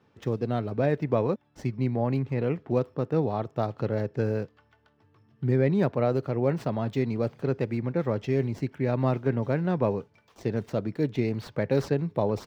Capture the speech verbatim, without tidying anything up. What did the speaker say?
චෝදනා ලබා ඇති බව සිඩ්නි මෝර්නිං හෙරල්ඩ් පුවත්පත වාර්තා කර ඇත. මෙවැනි අපරාධකරුවන් සමාජයේ නිවත් කර තැබීමට රජය නිසි ක්‍රියාමාර්ග නොගන්නා බව සෙනට් සභික ජේම්ස් පැටර්සන් පවසයි.